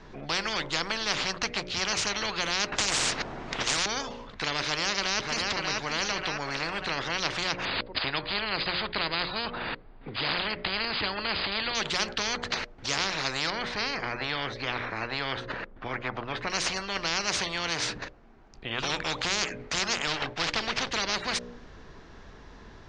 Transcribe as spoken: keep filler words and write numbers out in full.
Bueno, llámenle a gente que quiera hacerlo gratis. Yo trabajaría gratis por mejorar el automovilismo y trabajar en la F I A. Si no quieren hacer su trabajo, ya retírense a un asilo, ya tot. Ya, adiós, eh, adiós, ya, adiós. Porque pues no están haciendo nada, señores. ¿O, o qué? ¿Tiene, o cuesta mucho trabajo